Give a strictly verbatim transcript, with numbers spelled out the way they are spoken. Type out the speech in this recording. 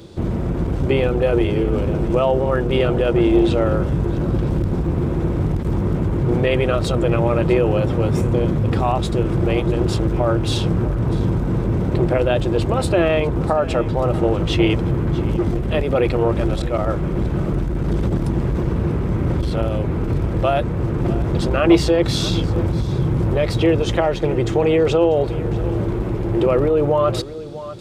B M W and well-worn B M Ws are maybe not something I want to deal with with the, the cost of maintenance and parts. Compare that to this Mustang, parts are plentiful and cheap. Anybody can work on this car. So, but it's a ninety-six. Next year this car is going to be twenty years old. And do I really want